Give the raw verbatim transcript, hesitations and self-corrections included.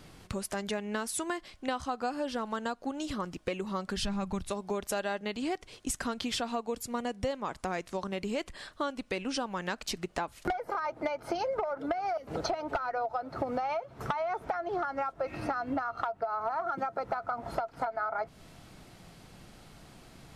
Փոստանջանն ասում է, նախագահը ժամանակ ունի հանդիպելու հանքը շահագործող գործարարների հետ, իսկ հանքի շահագործմանը դեմ արտահայտվողների հետ հանդիպելու ժամանակ չգտավ։ Մեզ հայտնեցին, որ մեզ չեն կարող ընդունել Հայաստանի Հանրապետության նախագահը, Հանրապետական կուսակցության առաջ